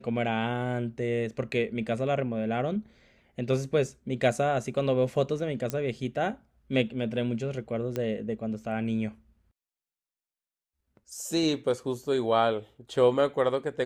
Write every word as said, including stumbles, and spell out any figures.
como era antes, porque mi casa la remodelaron. Entonces, pues, mi casa, así cuando veo fotos de mi casa viejita, me, me trae muchos recuerdos de, de cuando estaba niño. Sí, pues justo igual. Yo me acuerdo que